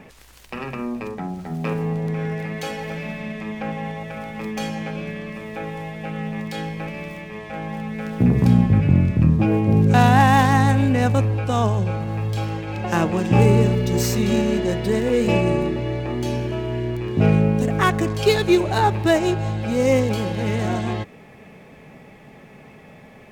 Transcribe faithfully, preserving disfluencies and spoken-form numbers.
I never thought I would live to see the day that I could give you up, baby, yeah.